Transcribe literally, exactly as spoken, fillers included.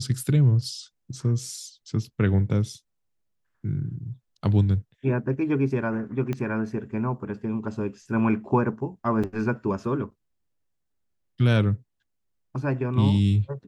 extremos. Esas, esas preguntas mm, abundan. Fíjate que yo quisiera, de- yo quisiera decir que no, pero es que en un caso extremo el cuerpo a veces actúa solo. Claro. O sea, yo no, Y